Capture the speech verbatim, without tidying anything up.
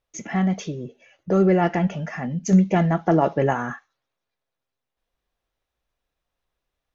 สิบห้า นาที โดยเวลาการแข่งขันจะมีการนับตลอดเวลา